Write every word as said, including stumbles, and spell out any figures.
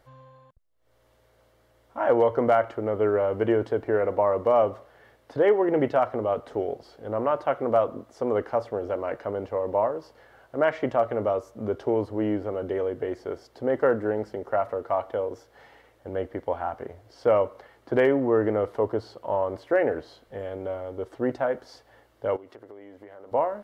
Hi, welcome back to another uh, video tip here at A Bar Above. Today we're going to be talking about tools, and I'm not talking about some of the customers that might come into our bars. I'm actually talking about the tools we use on a daily basis to make our drinks and craft our cocktails and make people happy. So today we're going to focus on strainers and uh, the three types that we typically use behind the bar